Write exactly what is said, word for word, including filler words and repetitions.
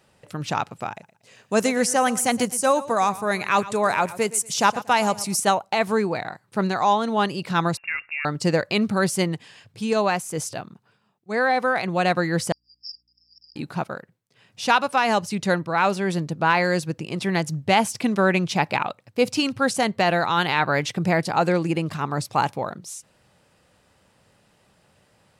from Shopify. Whether you're selling scented soap or offering outdoor outfits, Shopify helps you sell everywhere, from their all-in-one e-commerce platform to their in-person P O S system. Wherever and whatever you're selling, you covered. Shopify helps you turn browsers into buyers with the internet's best converting checkout, fifteen percent better on average compared to other leading commerce platforms.